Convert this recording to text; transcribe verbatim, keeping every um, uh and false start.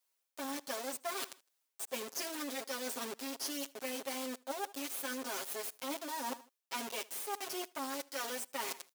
five dollars back. Spend two hundred dollars on Gucci, Ray-Ban, or gift sunglasses and more, and get seventy-five dollars back.